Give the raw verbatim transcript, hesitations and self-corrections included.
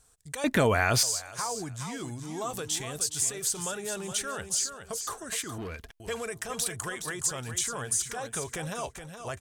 Geico asks, how would you love a chance to save some money on insurance? Of course you would. And when it comes to great rates on insurance, Geico can help. Like